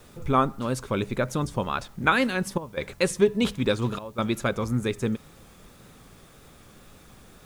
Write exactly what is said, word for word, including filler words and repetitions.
Plant neues Qualifikationsformat. Nein, eins vorweg. Es wird nicht wieder so grausam wie zweitausendsechzehn mit